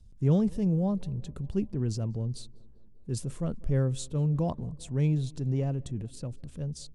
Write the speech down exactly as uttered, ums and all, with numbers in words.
The only thing wanting to complete the resemblance is the front pair of stone gauntlets raised in the attitude of self-defense.